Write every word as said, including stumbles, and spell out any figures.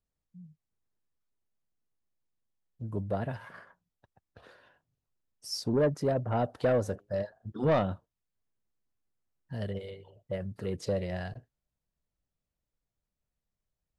गुब्बारा। सूरज या भाप क्या हो सकता है? धुआं। अरे टेम्परेचर यार।